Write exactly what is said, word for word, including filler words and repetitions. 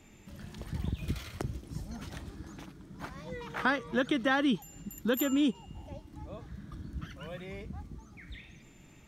Hi, look at Daddy. Look at me.